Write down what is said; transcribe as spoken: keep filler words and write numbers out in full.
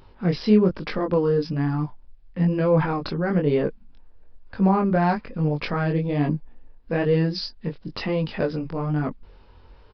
I see what the trouble is now, and know how to remedy it. Come on back and we'll try it again. That is, if the tank hasn't blown up.